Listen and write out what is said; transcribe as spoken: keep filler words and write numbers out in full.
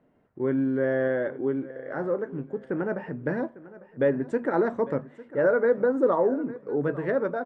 وال وال عايز اقول لك من كتر ما انا بحبها بقت بتشكل عليها خطر. يعني انا بقيت بنزل اعوم وبتغابى بقى